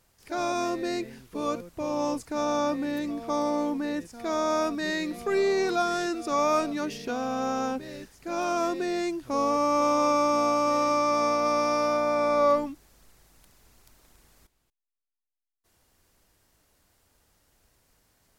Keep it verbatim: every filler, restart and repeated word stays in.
Coming, football's coming home, it's coming, three lines on your shirt, it's coming home.